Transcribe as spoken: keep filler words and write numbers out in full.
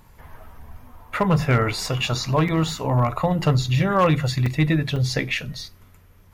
Promoters such as lawyers or accountants generally facilitated the transactions.